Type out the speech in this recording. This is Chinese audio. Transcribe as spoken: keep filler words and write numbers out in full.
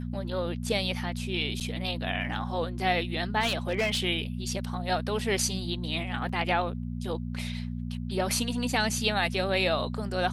我就建议他去学那个，然后你在语言班也会认识一些朋友，都是新移民，然后大家就比较惺惺相惜嘛，就会有更多的